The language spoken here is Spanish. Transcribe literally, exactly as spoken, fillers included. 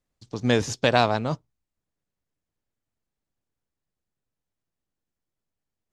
Pues me desesperaba, ¿no?